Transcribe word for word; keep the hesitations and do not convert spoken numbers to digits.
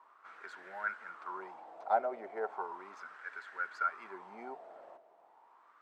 is one in three. I know you're here for a reason at this website. Either you